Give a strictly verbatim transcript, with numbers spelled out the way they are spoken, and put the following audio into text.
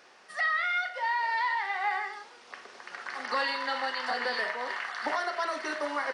Ang galing naman ni Manila. Mukhang napanood ko itong